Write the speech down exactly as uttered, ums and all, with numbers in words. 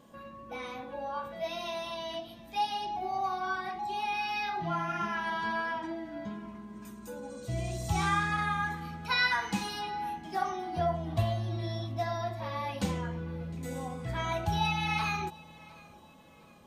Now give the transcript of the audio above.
带我飞，飞过绝望，不去想它们拥有美丽的太阳。我看见。